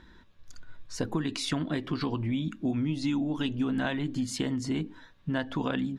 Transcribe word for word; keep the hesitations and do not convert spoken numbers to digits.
Sa collection est aujourd'hui au Museo Regionale di Scienze Naturali